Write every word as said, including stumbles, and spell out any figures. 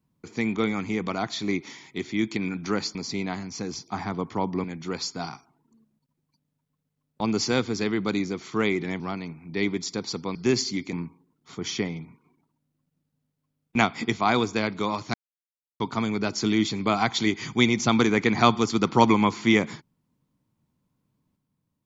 thing going on here, but actually, if you can address Nasina and says, I have a problem, address that. On the surface, everybody's afraid and running. David steps up on this, you can, for shame. Now, if I was there, I'd go, oh, thank you for coming with that solution, but actually, we need somebody that can help us with the problem of fear.